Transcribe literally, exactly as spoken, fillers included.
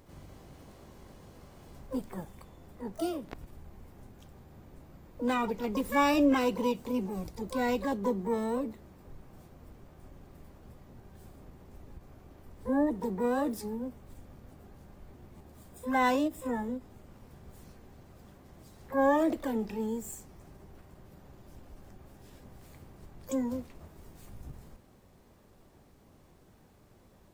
peacock. Okay. Now beta define migratory bird. तो क्या आएगा? The bird who the birds who fly from cold countries to